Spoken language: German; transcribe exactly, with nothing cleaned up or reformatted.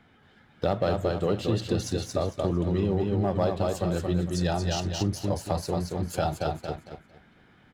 Dabei wird deutlich, dass sich Bartolomeo immer weiter von der venezianischen Kunstauffassung entfernt hatte.